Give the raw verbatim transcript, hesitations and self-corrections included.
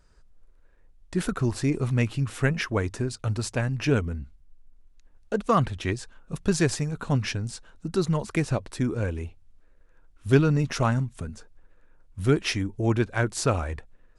Difficulty of making French waiters understand German. Advantages of possessing a conscience that does not get up too early. Villainy triumphant. Virtue ordered outside.